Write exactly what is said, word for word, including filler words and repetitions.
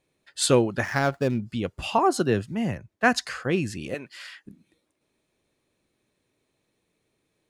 So to have them be a positive, man, that's crazy. And